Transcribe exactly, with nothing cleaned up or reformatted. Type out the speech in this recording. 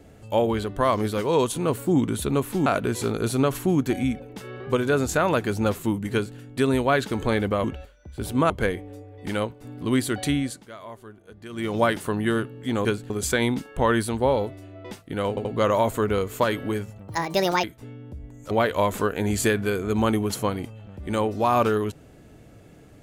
always a problem. He's like, oh, it's enough food. It's enough food. It's, it's enough food to eat. But it doesn't sound like it's enough food because Dillian White's complaining about it's my pay. You know, Luis Ortiz got offered a Dillian White from your, you know, because the same parties involved, you know, got offered a fight with uh, Dillian White. A White offer, and he said the, the money was funny. You know, Wilder was